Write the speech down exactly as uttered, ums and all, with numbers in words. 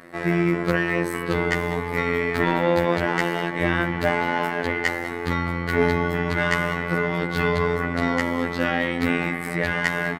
di presto che ora di andare, un altro giorno già inizia.